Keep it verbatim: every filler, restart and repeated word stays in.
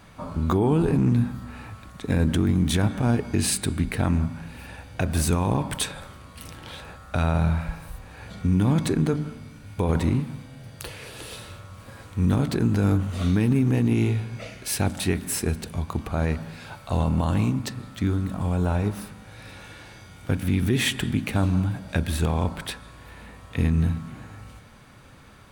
Goal in uh, doing japa is to become absorbed, uh, not in the body, not in the many, many subjects that occupy our mind during our life, but we wish to become absorbed in